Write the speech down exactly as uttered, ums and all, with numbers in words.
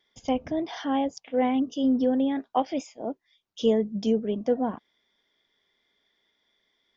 The second highest ranking Union officer killed during the war.